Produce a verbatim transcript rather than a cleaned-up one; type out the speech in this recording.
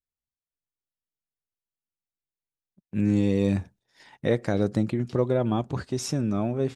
É, é, cara, eu tenho que me programar porque senão vai